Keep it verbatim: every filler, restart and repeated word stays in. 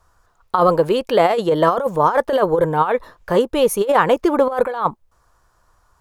அவங்க வீட்ல எல்லாரும் வாரத்துல ஒரு நாள் கைபேசியை அணைத்து விடுவார்களாம்.